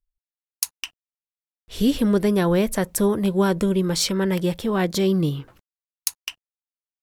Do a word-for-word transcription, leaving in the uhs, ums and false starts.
Hihi mũthenya wa ĩtatũ nĩguo athuri macemanagia kĩwanja-inĩ?